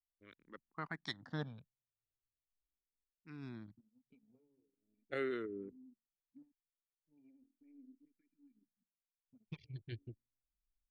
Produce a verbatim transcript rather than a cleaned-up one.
แบบค่อยๆเก่งขึ้นอืมเออ